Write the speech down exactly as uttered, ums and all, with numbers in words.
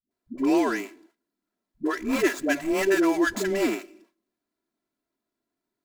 glory, for it has been handed over to me.